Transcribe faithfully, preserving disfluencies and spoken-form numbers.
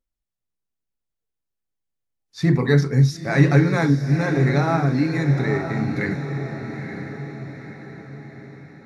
Sí, porque es, es- hay, hay una, una delgada línea entre, entre